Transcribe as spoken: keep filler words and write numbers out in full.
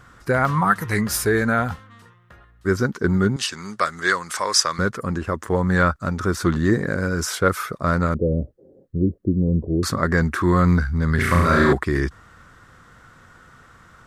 der Marketing-Szene. Wir sind in München beim W und V Summit und ich habe vor mir André Soulier. Er ist Chef einer der wichtigen und großen Agenturen, nämlich von Aoki.